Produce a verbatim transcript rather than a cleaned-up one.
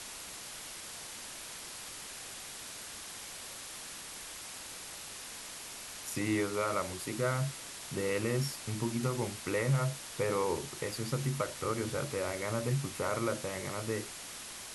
Sí, o sea, la música de él es un poquito compleja, pero eso es satisfactorio, o sea, te dan ganas de escucharla, te dan ganas de